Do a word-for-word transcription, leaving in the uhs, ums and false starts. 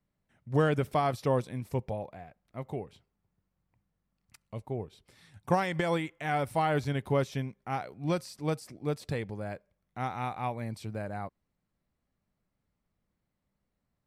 Where are the five stars in football at? Of course. Of course. Crying Belly uh, fires in a question. Uh, let's let's let's table that. I, I, I'll answer that out.